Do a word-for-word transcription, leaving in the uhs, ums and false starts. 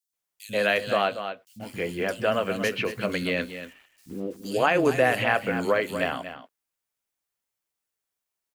And I thought, okay, you have Donovan Mitchell coming in. W- Why would that happen right now?